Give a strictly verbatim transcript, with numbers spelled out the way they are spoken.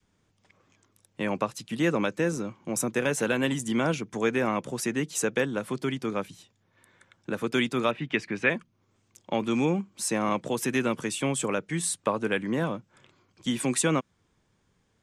Et en particulier, dans ma thèse, on s'intéresse à l'analyse d'images pour aider à un procédé qui s'appelle la photolithographie. La photolithographie, qu'est-ce que c'est? En deux mots, c'est un procédé d'impression sur la puce par de la lumière qui fonctionne